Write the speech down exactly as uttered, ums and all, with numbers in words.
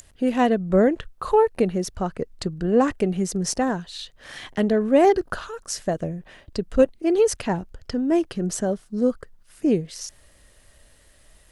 He had a burnt cork in his pocket to blacken his moustache, and a red cock's feather to put in his cap to make himself look fierce.